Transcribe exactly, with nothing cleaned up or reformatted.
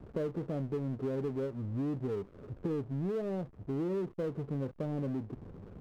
focus on being great at what you do. So if you are really focusing or finding